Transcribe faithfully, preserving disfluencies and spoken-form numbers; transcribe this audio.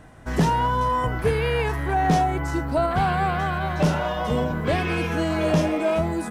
Don't be afraid to call.